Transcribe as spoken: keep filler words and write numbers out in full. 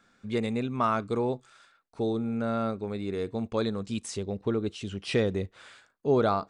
Viene nel magro con come dire, con poi le notizie, con quello che ci succede. Ora